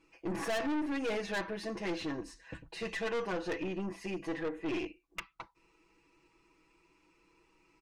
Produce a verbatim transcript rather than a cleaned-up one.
In Simon Fourier's representations, two turtle doves are eating seeds at her feet.